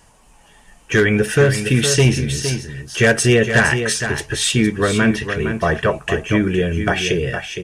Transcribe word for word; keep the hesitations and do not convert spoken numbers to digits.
During the first During few the first seasons, seasons Jadzia Dax is pursued romantically by Doctor Julian Bashir.